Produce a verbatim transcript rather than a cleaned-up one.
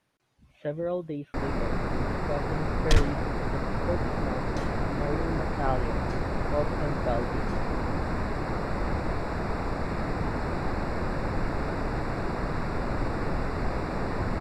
Several days later, Cousins ferried to Portsmouth, knowing Natalia was in Belgium.